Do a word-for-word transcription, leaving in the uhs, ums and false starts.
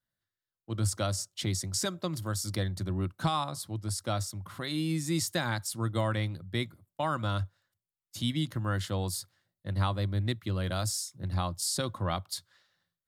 We'll discuss chasing symptoms versus getting to the root cause. We'll discuss some crazy stats regarding big pharma, T V commercials, and how they manipulate us and how it's so corrupt.